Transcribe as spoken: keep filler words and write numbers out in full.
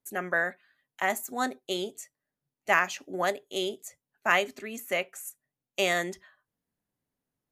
number S one eight dash one eight five three six and